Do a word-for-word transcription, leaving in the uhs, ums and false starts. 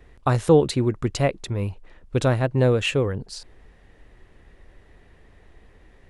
I thought he would protect me, but I had no assurance.